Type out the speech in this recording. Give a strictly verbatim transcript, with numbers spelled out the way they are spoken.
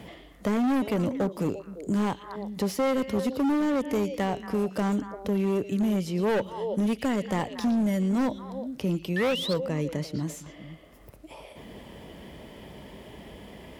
大名家の奥が女性が閉じ込められていた空間というイメージを塗り替えた近年の研究を紹介いたします。